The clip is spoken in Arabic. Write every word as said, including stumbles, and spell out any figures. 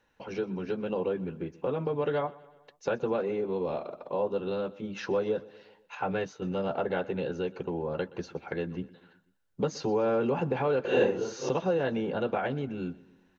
جيم جيم هنا قريب من البيت، فلما برجع ساعتها بقى ايه ببقى اقدر ان انا في شويه حماس ان انا ارجع تاني اذاكر واركز في الحاجات دي. بس والواحد بيحاول يجتهد الصراحه، يعني انا بعاني